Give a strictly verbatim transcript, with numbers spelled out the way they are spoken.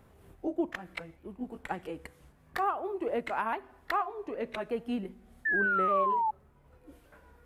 ukuxakeka. Xa umntu exa hayi xa umntu exakekile ulele.